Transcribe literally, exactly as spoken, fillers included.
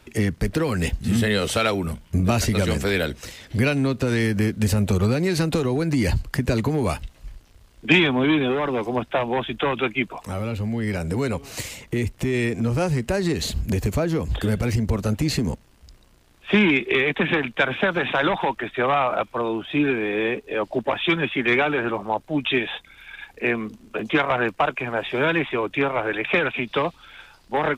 eh, Petrone. Sí, señor, Sala uno. Básicamente. Federal. Gran nota de, de, de Santoro. Daniel Santoro, buen día. ¿Qué tal? ¿Cómo va? Bien, muy bien, Eduardo. ¿Cómo estás vos y todo tu equipo? Un abrazo muy grande. Bueno, este, ¿nos das detalles de este fallo? Que me parece importantísimo. Sí, este es el tercer desalojo que se va a producir de eh, ocupaciones ilegales de los mapuches en, en tierras de parques nacionales o tierras del ejército. Vos